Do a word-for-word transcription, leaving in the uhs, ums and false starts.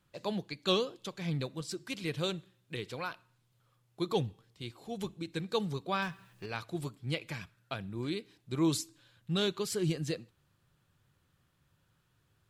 sẽ có một cái cớ cho cái hành động quân sự quyết liệt hơn để chống lại. Cuối cùng thì khu vực bị tấn công vừa qua là khu vực nhạy cảm ở núi Druze, nơi có sự hiện diện